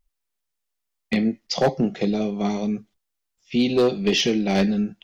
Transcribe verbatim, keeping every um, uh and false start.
Im Trockenkeller waren viele Wäscheleinen